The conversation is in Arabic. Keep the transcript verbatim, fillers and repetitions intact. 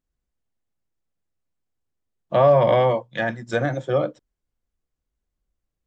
اه اه يعني اتزنقنا في الوقت.